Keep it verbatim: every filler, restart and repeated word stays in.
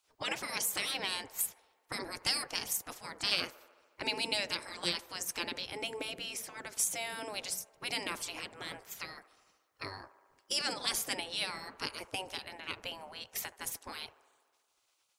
One of her assignments from her therapist before death, I mean, we knew that her life was going to be ending maybe sort of soon. We just, we didn't know if she had months or, or even less than a year, but I think that ended up being weeks at this point.